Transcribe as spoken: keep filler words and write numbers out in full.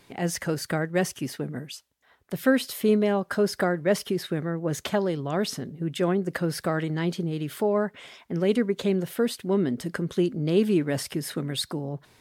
as Coast Guard rescue swimmers. The first female Coast Guard rescue swimmer was Kelly Larson, who joined the Coast Guard in nineteen eighty-four and later became the first woman to complete Navy Rescue Swimmer School